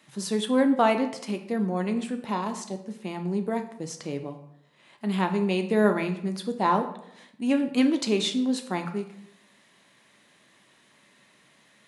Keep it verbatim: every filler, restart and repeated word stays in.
Officers were invited to take their morning's repast at the family breakfast table, and having made their arrangements without, the invitation was frankly